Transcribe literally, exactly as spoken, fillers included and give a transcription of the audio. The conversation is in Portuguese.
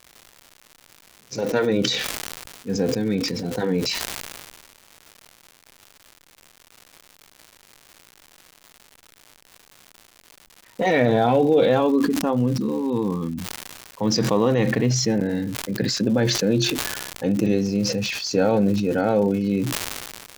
Exatamente. Exatamente, exatamente. É, é algo, é algo que tá muito, como você falou, né, crescendo, né? Tem crescido bastante a inteligência artificial no geral e